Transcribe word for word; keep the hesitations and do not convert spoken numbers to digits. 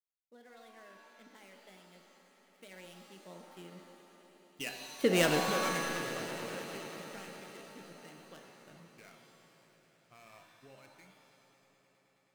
Literally her entire thing is ferrying people to yeah to the other side.